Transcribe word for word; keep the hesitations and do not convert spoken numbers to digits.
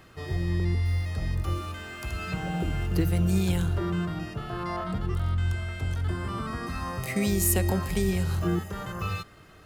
Devenir, puis s'accomplir.